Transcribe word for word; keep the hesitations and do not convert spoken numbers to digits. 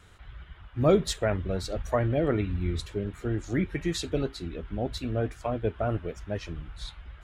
Mode scramblers are primarily used to improve reproducibility of multi-mode fiber bandwidth measurements.